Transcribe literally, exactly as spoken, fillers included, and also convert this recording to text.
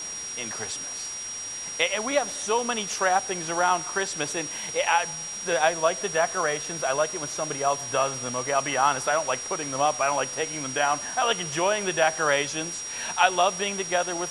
in Christmas. And we have so many trappings around Christmas, and I, I like the decorations. I like it when somebody else does them, okay? I'll be honest. I don't like putting them up. I don't like taking them down. I like enjoying the decorations. I love being together with